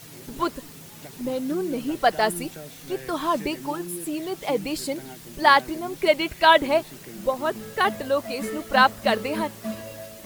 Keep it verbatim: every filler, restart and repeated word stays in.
ਪੁੱਤ, ਮੈਨੂੰ ਨਹੀਂ ਪਤਾ ਸੀ ਕਿ ਤੁਹਾਡੇ ਕੋਲ ਸੀਮਿਤ ਐਡੀਸ਼ਨ ਪਲੈਟੀਨਮ ਕ੍ਰੈਡਿਟ ਕਾਰਡ ਹੈ। ਬਹੁਤ ਘੱਟ ਲੋਕ ਇਸ ਨੂੰ ਪ੍ਰਾਪਤ ਕਰਦੇ ਹਨ।